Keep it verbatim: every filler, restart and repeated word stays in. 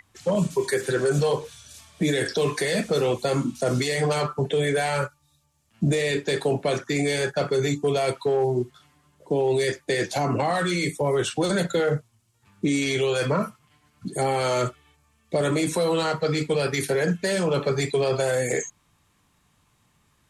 porque es tremendo director que es, pero tam, también la oportunidad de, de compartir esta película con, con este Tom Hardy, Forrest Whitaker y lo demás. Uh, para mí fue una película diferente, una película de